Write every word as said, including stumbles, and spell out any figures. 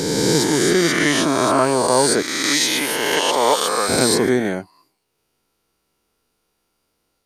Pennsylvania.